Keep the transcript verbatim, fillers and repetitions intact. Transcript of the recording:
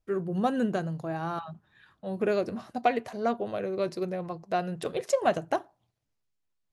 를 못 맞는다는 거야. 어 그래 가지고 막 "나 빨리 달라고." 막 이래 가지고 내가 막 "나는 좀 일찍 맞았다."